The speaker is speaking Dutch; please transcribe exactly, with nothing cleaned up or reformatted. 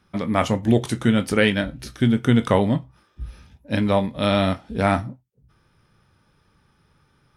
naar zo'n blok te kunnen trainen, te kunnen, kunnen komen. En dan, uh, ja...